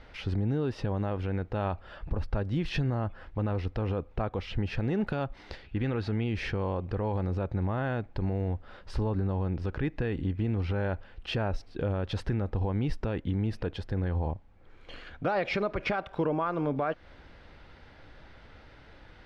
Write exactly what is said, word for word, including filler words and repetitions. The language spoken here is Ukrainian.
що змінилося, вона вже не та проста дівчина, вона вже теж, також міщанинка, і він розуміє, що дороги назад немає, тому село для нього закрите, і він вже част, частина того міста, і міста частина його. Да, якщо на початку роману ми бачимо